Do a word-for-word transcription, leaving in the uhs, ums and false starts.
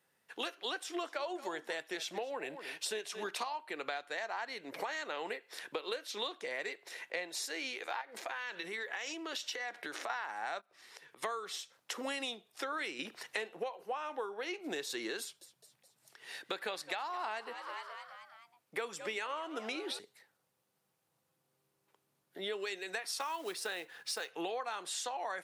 Let, let's look over at that this morning. Since we're talking about that, I didn't plan on it, but let's look at it and see if I can find it here. Amos chapter five, verse twenty-three. And what, why we're reading this is because God goes beyond the music. You know, and that song we sang, say, Lord, I'm sorry